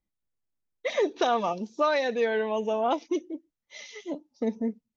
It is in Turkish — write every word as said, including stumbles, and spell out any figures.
Tamam, Sonya diyorum o zaman.